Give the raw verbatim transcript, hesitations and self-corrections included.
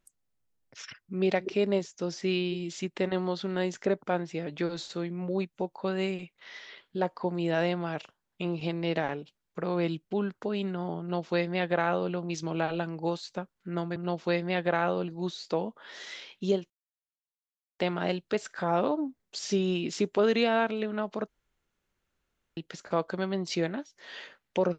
Mira que en esto sí, sí tenemos una discrepancia. Yo soy muy poco de la comida de mar en general. Probé el pulpo y no, no fue de mi agrado, lo mismo la langosta, no me, no fue de mi agrado el gusto. Y el tema del pescado, sí, sí podría darle una oportunidad al pescado que me mencionas,